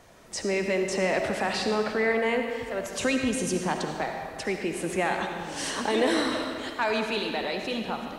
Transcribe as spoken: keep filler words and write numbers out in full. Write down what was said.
To move into a professional career now. So it's three pieces you've had to prepare. Three pieces, yeah. I know. How are you feeling about it? Are you feeling confident?